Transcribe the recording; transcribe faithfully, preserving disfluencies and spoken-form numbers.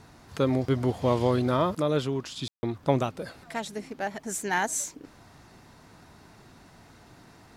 temu wybuchła wojna. Należy uczcić tą, tą datę. Każdy chyba z nas